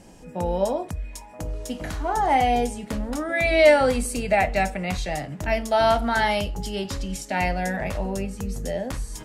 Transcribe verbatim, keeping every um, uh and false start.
bowl because you can really see that definition. I love my G H D styler. I always use this.